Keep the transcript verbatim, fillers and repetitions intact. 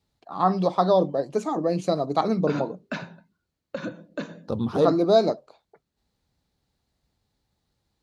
عنده حاجة وأربعين تسعة وأربعين سنة بيتعلم برمجة. طب ما حلو. وخلي بالك